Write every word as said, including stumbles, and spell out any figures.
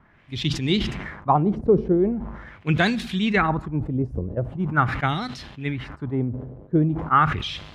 Geschichte nicht, war nicht so schön. Und dann flieht er aber zu den Philistern. Er flieht nach Gath, nämlich zu dem König Achish.